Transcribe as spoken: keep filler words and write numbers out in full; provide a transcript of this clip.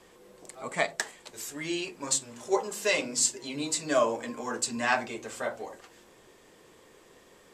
Okay, the three most important things that you need to know in order to navigate the fretboard.